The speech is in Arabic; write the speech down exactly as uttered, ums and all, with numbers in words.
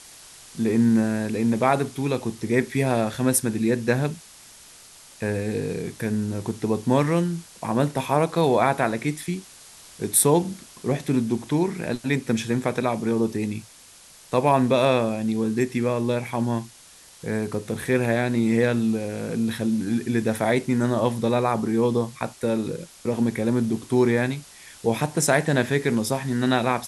لان لان بعد بطولة كنت جايب فيها خمس ميداليات ذهب، آه، كان كنت بتمرن وعملت حركة وقعت على كتفي، اتصاب. رحت للدكتور قال لي انت مش هتنفع تلعب رياضة تاني. طبعا بقى يعني والدتي بقى الله يرحمها، آه، كتر خيرها، يعني هي ال- اللي خل... اللي دفعتني ان انا افضل العب رياضة حتى ال- رغم كلام الدكتور يعني. وحتى ساعتها انا فاكر نصحني ان انا العب